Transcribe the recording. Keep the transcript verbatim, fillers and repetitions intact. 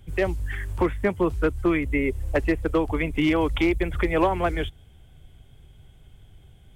putem pur și simplu să tui de aceste două cuvinte e ok, pentru că ne luăm la mișto.